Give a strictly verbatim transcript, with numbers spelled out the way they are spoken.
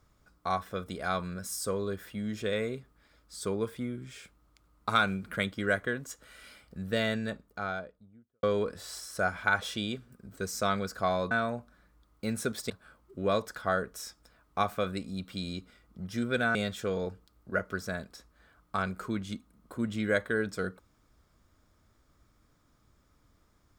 off of the album Solifuge, Solifuge on Cranky Records. Then uh, Yuto Sahashi, the song was called Insubstantial Weltcart off of the E P Juvenile Represent on Kuji, Kuji Records or